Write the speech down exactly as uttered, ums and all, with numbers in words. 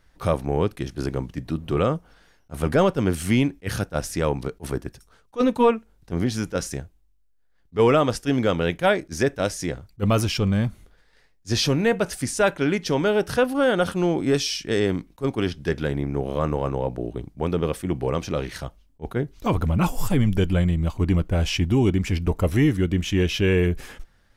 כואב מאוד, כי יש בזה גם בדידות גדולה, אבל גם אתה מבין איך התעשייה עובדת. קודם כל, אתה מבין שזה תעשייה. בעולם הסטרימינג האמריקאי, זה תעשייה. במה זה שונה? זה שונה בתפיסה הכללית שאומרת, חבר'ה, אנחנו, יש, קודם כל יש דדליינים נורא נורא נורא ברורים. בואו נדבר אפילו בעולם של עריכה, אוקיי? טוב, גם אנחנו חיים עם דדליינים, אנחנו יודעים מתי השידור, יודעים שיש דוק אביב, יודעים שיש